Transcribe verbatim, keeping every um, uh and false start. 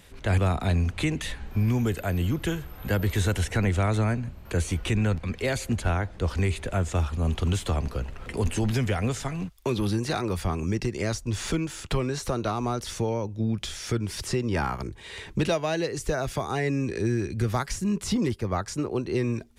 Da war ein Kind nur mit einer Jute. Da habe ich gesagt, das kann nicht wahr sein, dass die Kinder am ersten Tag doch nicht einfach einen Tornister haben können. Und so sind wir angefangen. Und so sind sie angefangen, mit den ersten fünf Tornistern damals vor gut fünfzehn Jahren. Mittlerweile ist der Verein äh, gewachsen, ziemlich gewachsen. Und in